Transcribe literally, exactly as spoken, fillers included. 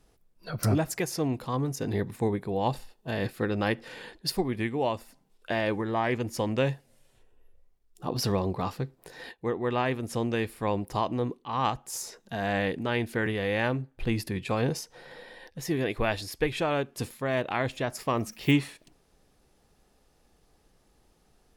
No problem. Let's get some comments in here before we go off uh, for the night. Just before we do go off, uh, we're live on Sunday. That was the wrong graphic. We're we're live on Sunday from Tottenham at uh, nine thirty a.m. Please do join us. Let's see if we got any questions. Big shout out to Fred, Irish Jets fans, Keith.